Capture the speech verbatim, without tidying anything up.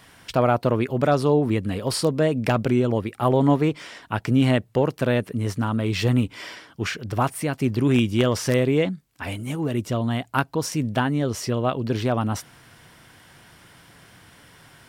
štauratorovi obrazov v jednej osobe, Gabrielovi Alonovi a knihe Portrét neznámej ženy. Už dvadsiaty druhý diel série a je neuveriteľné, ako si Daniel Silva udržiava na